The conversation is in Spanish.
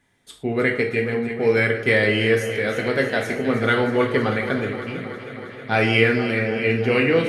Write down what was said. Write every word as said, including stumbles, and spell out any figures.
descubre que tiene un poder que ahí, este, hace cuenta que así como en Dragon Ball que manejan el ki, ahí en, en, en JoJo's